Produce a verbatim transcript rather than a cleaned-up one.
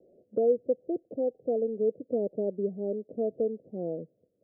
There is a food court selling roti prata behind Catherine's house.